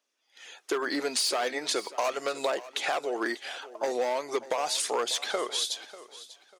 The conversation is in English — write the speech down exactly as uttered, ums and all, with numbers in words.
There were even sightings of Ottoman light cavalry along the Bosphorus coast.